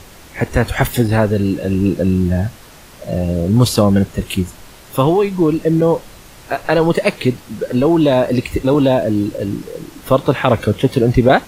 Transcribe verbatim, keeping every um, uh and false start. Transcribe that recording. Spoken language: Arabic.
حتى تحفز هذا المستوى من التركيز. فهو يقول انه انا متاكد لولا لولا فرط الحركه وتشتت الانتباه